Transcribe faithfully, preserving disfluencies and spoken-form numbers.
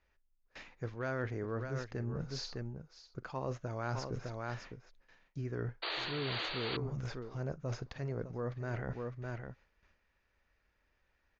If rarity were of this dimness, dimness, because thou askest, thou askest, either through and through, this planet thus attenuate were of matter, were of matter.